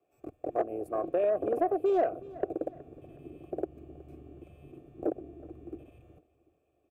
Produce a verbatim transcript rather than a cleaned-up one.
When he is not there, he is over here.